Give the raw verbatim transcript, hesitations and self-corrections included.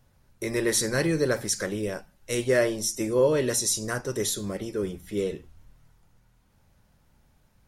En el escenario de la fiscalía, ella instigó el asesinato de su marido infiel.